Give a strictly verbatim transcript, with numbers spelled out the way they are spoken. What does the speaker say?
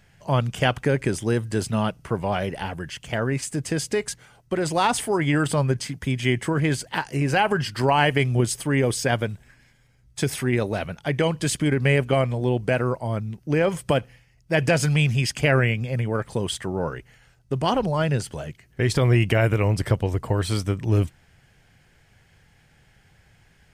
on Koepka because Liv does not provide average carry statistics. But his last four years on the P G A Tour, his his average driving was three oh seven to three eleven. I don't dispute it may have gone a little better on Liv, but that doesn't mean he's carrying anywhere close to Rory. The bottom line is, Blake, based on the guy that owns a couple of the courses that Liv